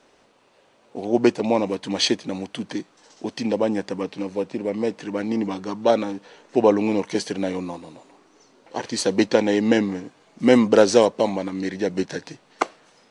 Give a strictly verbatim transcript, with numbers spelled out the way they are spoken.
okobeta mwana batu machete na mutute otinda banyata batu na voiture ba maître ba nini ba gabana po balongo na orchestre na yo non non non artiste beta na même même braza wa pamba na meridia beta te